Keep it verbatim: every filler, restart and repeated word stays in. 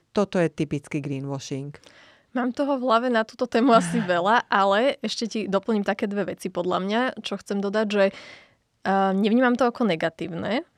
toto je typický greenwashing. Mám toho v hlave na túto tému asi veľa, ale ešte ti doplním také dve veci podľa mňa, čo chcem dodať, že uh, nevnímam to ako negatívne,